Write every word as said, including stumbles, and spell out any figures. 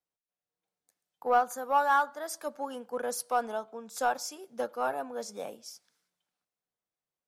Qualssevol altres que puguin correspondre al Consorci d'acord amb les lleis.